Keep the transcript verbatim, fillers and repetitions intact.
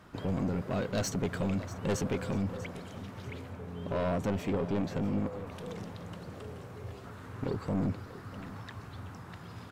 Wondering, but that's the big comment. It's a big comment. Oh, I don't know if you got a glimpse of him or not. No comment.